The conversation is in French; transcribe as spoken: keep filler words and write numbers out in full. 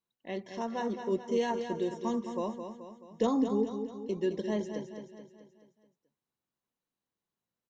Elle travaille au théâtre de Francfort, d'Hambourg et de Dresde.